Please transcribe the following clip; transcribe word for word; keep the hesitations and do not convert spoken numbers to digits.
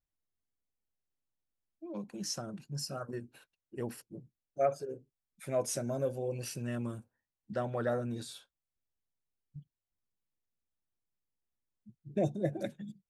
Pô, quem sabe, quem sabe eu faço, no final de semana eu vou no cinema dar uma olhada nisso.